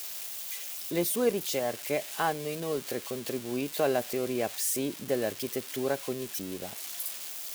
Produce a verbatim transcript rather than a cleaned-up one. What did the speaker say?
Le sue ricerche hanno inoltre contribuito alla teoria Psi dell'architettura cognitiva.